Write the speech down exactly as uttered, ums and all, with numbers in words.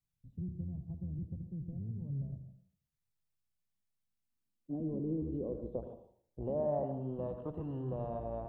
عشرين تاني يا حاتم اجيب كارت تاني ولا؟ ايوه ليه دي قصدي صح اللي هي الكروت ال